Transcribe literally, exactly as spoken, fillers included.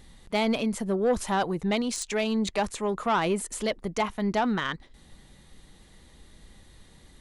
Then into the water, with many strange guttural cries, slipped the deaf and dumb man.